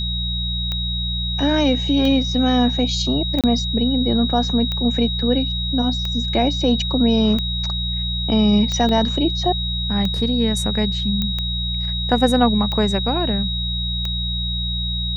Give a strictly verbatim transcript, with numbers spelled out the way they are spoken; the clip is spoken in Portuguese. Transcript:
Ah, eu fiz uma festinha pra minha sobrinha, daí eu não posso muito com fritura. Nossa, desgarcei de comer é, salgado frito, sabe? Ai, queria salgadinho. Tá fazendo alguma coisa agora?